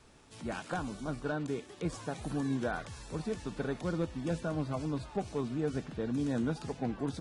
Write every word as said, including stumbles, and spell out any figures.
y hagamos más grande esta comunidad. Por cierto, te recuerdo que ya estamos a unos pocos días de que termine nuestro concurso